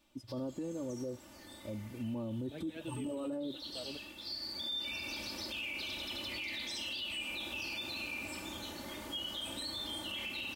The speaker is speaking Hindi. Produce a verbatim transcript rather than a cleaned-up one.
इस बनाते हैं ना, मतलब मृत्यु होने वाला है।